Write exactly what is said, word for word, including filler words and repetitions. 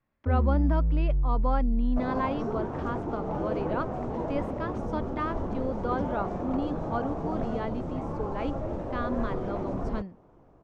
प्रबन्धकले अब निनालाई बर्खास्त गरेर त्यसका सट्टा त्यो दल र उनीहरूको रियालिटी सोलाई काममा लगाउँछन्।